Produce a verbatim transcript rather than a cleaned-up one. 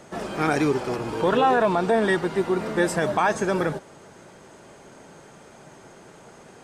நான் அறிவுறுத்த விரும்புகிறேன். பொருளாதார மந்த நிலையை பற்றி குறித்து பேச ப. சிதம்பரம்